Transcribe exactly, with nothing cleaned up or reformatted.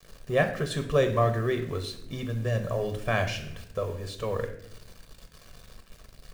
The actress who played Marguerite was even then old-fashioned, though historic.